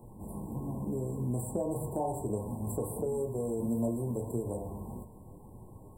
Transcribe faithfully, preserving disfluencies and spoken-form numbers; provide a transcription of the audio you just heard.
נושא המחקר שלו, סופר בנמלים בטבע.